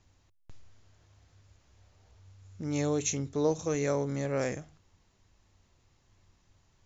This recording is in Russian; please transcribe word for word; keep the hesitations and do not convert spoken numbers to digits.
мне очень плохо я умираю